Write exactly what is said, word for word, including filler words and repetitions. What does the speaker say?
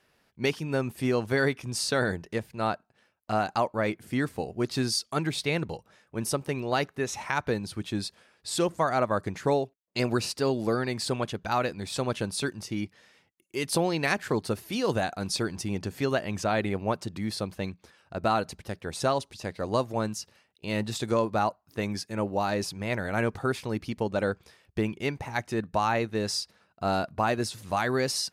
making them feel very concerned, if not uh, outright fearful, which is understandable when something like this happens, which is so far out of our control, and we're still learning so much about it, and there's so much uncertainty. It's only natural to feel that uncertainty and to feel that anxiety and want to do something about it to protect ourselves, protect our loved ones, and just to go about things in a wise manner. And I know personally people that are being impacted by this uh, by this virus